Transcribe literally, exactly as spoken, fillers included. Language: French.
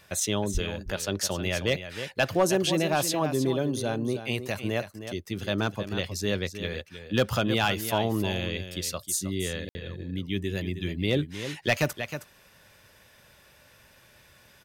de, de personnes qui sont nées avec. avec. La troisième génération, en deux mille un, nous a amené Internet, Internet qui a été vraiment popularisé avec le, le premier le iPhone, iPhone euh, qui est sorti, qui est sorti euh, au milieu des années deux mille. La, quatre, la quatre,